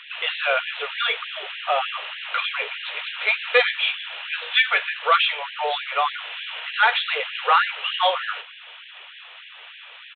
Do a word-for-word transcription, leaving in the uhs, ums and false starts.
is a, is a really cool uh, coating. It's, it's a paint finish. It's different than brushing or rolling it on. It's actually a dry powder